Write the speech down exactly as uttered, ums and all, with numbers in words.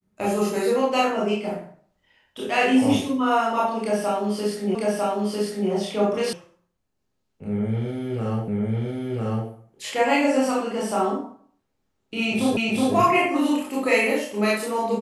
As duas coisas. Eu vou-te dar uma dica. Tu- ah, existe Qual? uma, uma aplicação, não sei se conheces, aplicação, não sei se conheces, que é o preço. Hum, não. Hum, não. Descarregas essa aplicação e tu, e tu Sim. qualquer produto que tu queiras, tu metes o nome do